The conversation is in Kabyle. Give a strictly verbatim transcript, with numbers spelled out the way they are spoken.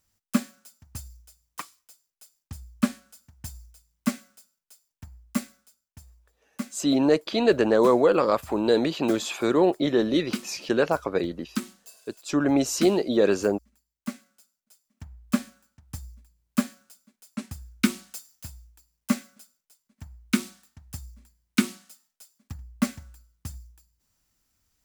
Syin akkin ad nawi awal ɣef unamek n usefru ilelli deg tsekla taqbaylit d tulmisin yerzan.